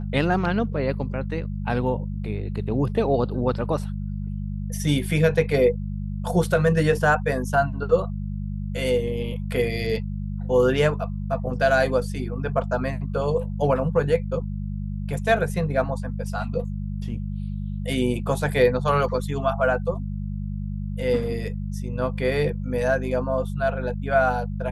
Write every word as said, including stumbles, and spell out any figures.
en la mano para ir a comprarte algo que, que te guste o, u otra cosa. Sí, fíjate que justamente yo estaba pensando eh, que podría ap- apuntar a algo así, un departamento o bueno, un proyecto que esté recién, digamos, empezando Sí. y cosa que no solo lo consigo más barato, eh, sino que me da, digamos, una relativa